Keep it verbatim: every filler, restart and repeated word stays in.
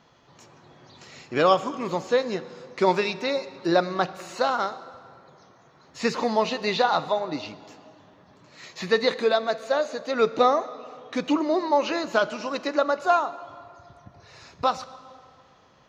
Et bien alors Rav Kook nous enseigne qu'en vérité, la matzah, c'est ce qu'on mangeait déjà avant l'Égypte. C'est-à-dire que la matzah, c'était le pain que tout le monde mangeait. Ça a toujours été de la matzah. Parce